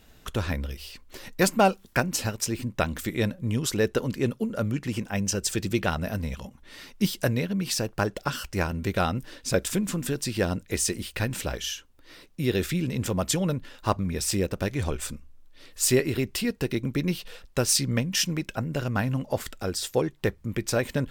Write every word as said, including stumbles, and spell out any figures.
Doktor Heinrich, erstmal ganz herzlichen Dank für Ihren Newsletter und Ihren unermüdlichen Einsatz für die vegane Ernährung. Ich ernähre mich seit bald acht Jahren vegan, seit fünfundvierzig Jahren esse ich kein Fleisch. Ihre vielen Informationen haben mir sehr dabei geholfen. Sehr irritiert dagegen bin ich, dass Sie Menschen mit anderer Meinung oft als Volldeppen bezeichnen